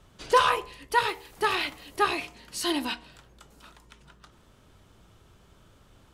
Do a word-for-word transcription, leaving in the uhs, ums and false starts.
Die! Die! Die! Die! Son of a...